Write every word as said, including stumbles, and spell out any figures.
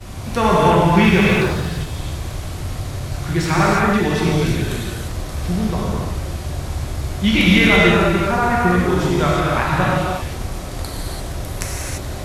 이따가 너무 그 얘기하잖아. 그게 사람의 편지 원칙이 뭐예요? 부분도 안 나. 이게 이해가 되는 사람의 그런 원칙이 아니라